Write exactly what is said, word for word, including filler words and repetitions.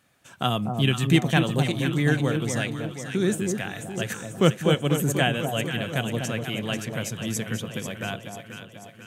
Um, um, you know, did people kind of look at you weird where it was like, who is this guy? Like, what, what, what is this guy that's like, you know, kind of looks like he likes aggressive music or something like that?